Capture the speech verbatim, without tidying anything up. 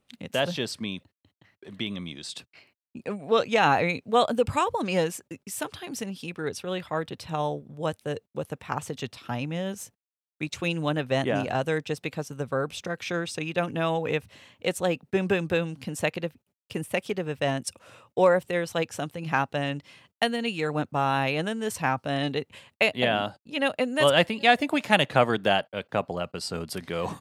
It's That's the... just me being amused. Well, yeah. I mean, well, the problem is sometimes in Hebrew, it's really hard to tell what the what the passage of time is between one event yeah. and the other, just because of the verb structure. So you don't know if it's like boom, boom, boom, consecutive consecutive events, or if there's like something happened and then a year went by and then this happened. And, yeah, and, you know, and that's, well, I think yeah, I think we kind of covered that a couple episodes ago.